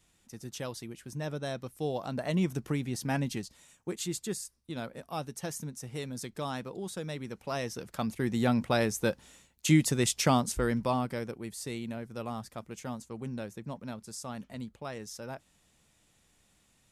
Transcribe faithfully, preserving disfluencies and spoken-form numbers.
to Chelsea, which was never there before under any of the previous managers, which is just, you know, either testament to him as a guy, but also maybe the players that have come through, the young players that, due to this transfer embargo that we've seen over the last couple of transfer windows, they've not been able to sign any players. So that